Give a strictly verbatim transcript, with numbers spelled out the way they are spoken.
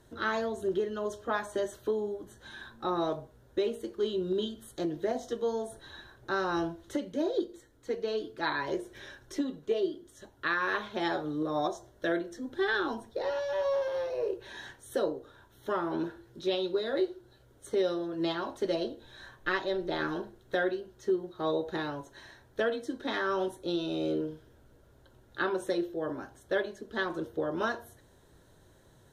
aisles and getting those processed foods, uh, basically meats and vegetables. Um, to date, to date, guys, to date, I have lost thirty-two pounds. Yay! So from January till now, today, I am down thirty-two whole pounds. thirty-two pounds in, I'm gonna say four months. thirty-two pounds in four months.